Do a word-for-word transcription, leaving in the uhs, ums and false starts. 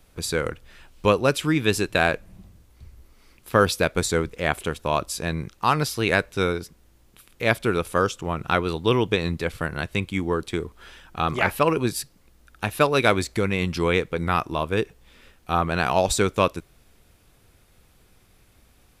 episode. But let's revisit that first episode afterthoughts. And honestly, at the after the first one, I was a little bit indifferent, and I think you were too. Um, yeah. I felt it was, I felt like I was going to enjoy it, but not love it. Um, and I also thought that